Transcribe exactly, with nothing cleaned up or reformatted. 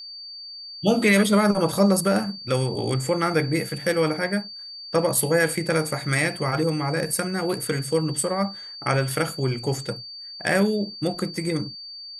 ممكن يا باشا بعد ما تخلص بقى، لو الفرن عندك بيقفل حلو ولا حاجة، طبق صغير فيه ثلاث فحميات وعليهم معلقة سمنة، واقفل الفرن بسرعة على الفراخ والكفتة. أو ممكن تيجي